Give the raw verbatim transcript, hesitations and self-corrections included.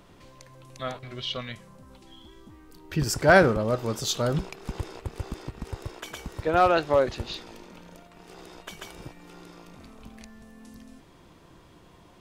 Na, du bist Johnny. Pete ist geil, oder was? Wolltest du schreiben? Genau das wollte ich.